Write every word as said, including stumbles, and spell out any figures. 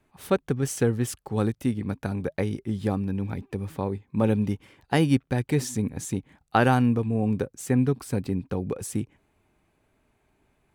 ꯐꯠꯇꯕ ꯁꯔꯚꯤꯁ ꯀ꯭ꯋꯥꯂꯤꯇꯤꯒꯤ ꯃꯇꯥꯡꯗ ꯑꯩ ꯌꯥꯝꯅ ꯅꯨꯡꯉꯥꯏꯇꯕ ꯐꯥꯎꯏ ꯃꯔꯝꯗꯤ ꯑꯩꯒꯤ ꯄꯦꯀꯦꯖꯁꯤꯡ ꯑꯁꯤ ꯑꯔꯥꯟꯕ ꯃꯑꯣꯡꯗ ꯁꯦꯝꯗꯣꯛ-ꯁꯥꯖꯤꯟ ꯇꯧꯕ ꯑꯁꯤ